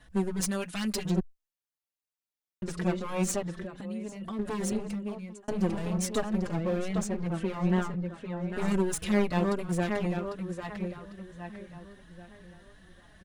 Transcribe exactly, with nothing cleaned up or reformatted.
There was no advantage in discoveries, and even in obvious inconvenience underlying stopping cover and sending free on now. The order was carried out exactly.